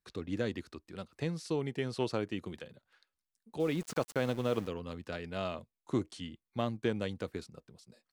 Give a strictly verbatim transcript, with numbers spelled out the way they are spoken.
クトリダイレクトっていうなんか転送に転送されていくみたいな、これいつか使えなくなるんだろうなみたいな空気満点なインターフェースになってますね。